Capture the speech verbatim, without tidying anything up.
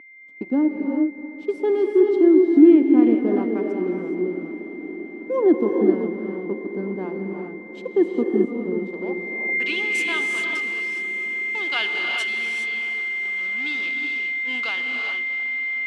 Gata, și să ne ducem fiecare pe la casa lui. Bună tocmeală, făcută îndată, și desfăcând sprâncele, prinse a împărțit. Un galben ție, un mie, un galben alb.